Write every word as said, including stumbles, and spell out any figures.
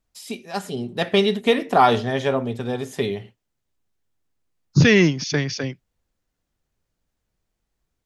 Se- assim, depende do que ele traz, né? Geralmente a D L C. Sim, sim, sim.